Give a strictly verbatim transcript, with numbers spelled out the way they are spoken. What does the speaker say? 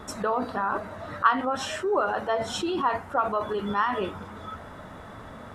daughter and was sure that she had probably married.